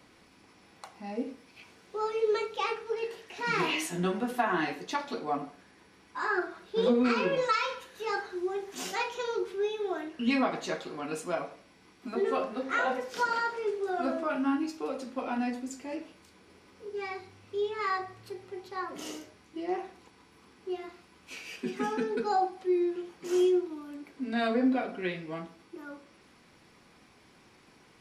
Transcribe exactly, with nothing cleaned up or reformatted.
Hey? Will you make everybody cake? Yes, a number five, the chocolate one. Oh, he, I like chocolate one. Like a green one. You have a chocolate one as well. Look no, what, look I what, what, look what Nanny's bought to put on Edward's cake. Yeah, he had to put that one. Yeah? Yeah. We haven't got a blue, green one. No, we haven't got a green one. No.